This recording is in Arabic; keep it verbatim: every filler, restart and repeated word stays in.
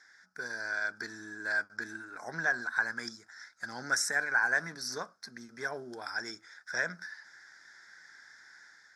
بال بالعملة العالمية، يعني هم السعر العالمي بالظبط بيبيعوا عليه، فاهم؟